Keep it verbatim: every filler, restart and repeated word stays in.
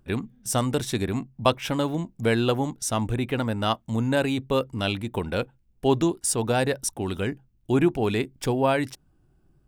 രും സന്ദർശകരും ഭക്ഷണവും വെള്ളവും സംഭരിക്കണമെന്ന മുന്നറിയിപ്പ് നൽകിക്കൊണ്ട് പൊതു, സ്വകാര്യ സ്കൂളുകൾ ഒരുപോലെ ചൊവ്വാഴ്ച